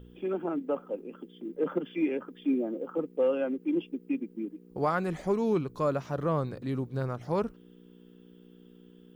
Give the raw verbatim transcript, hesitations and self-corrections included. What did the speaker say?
شو نحن نتدخل آخر شيء آخر شيء آخر شيء يعني آخرتها يعني في مشكلة كتير كبيرة. وعن الحلول قال حران للبنان الحر: